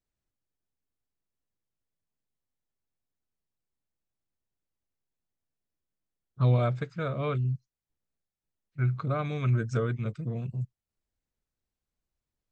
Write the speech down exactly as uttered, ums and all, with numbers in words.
هو فكرة اه ال- القراءة عموما بتزودنا طبعا.